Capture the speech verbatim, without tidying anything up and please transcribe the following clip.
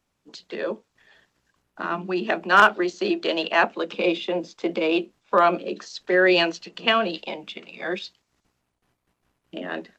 to do. Um, we have not received any applications to date from experienced county engineers. And